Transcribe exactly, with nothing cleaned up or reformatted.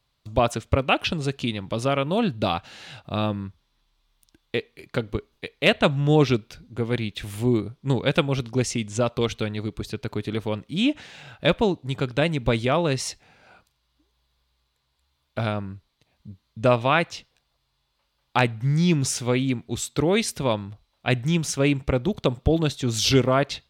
бац, и в продакшн закинем, базара ноль, да. Эм, э, как бы это может говорить в... Ну, это может гласить за то, что они выпустят такой телефон. И Apple никогда не боялась эм, давать одним своим устройством, одним своим продуктом полностью сжирать